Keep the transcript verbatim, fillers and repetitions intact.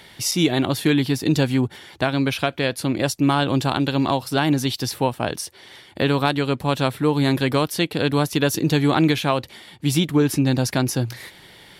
C ein ausführliches Interview. Darin beschreibt er zum ersten Mal unter anderem auch seine Sicht des Vorfalls. Eldoradio-Reporter Florian Gregorczyk, du hast dir das Interview angeschaut. Wie sieht Wilson denn das Ganze?